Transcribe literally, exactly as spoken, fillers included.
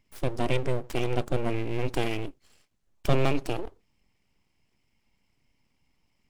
في الضريبة والكلام ده كله، إن أنت يعني طول ما أنت